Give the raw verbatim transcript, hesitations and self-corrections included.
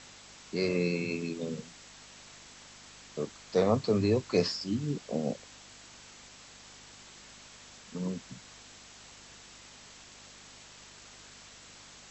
Eh, tengo entendido que sí. o- mm,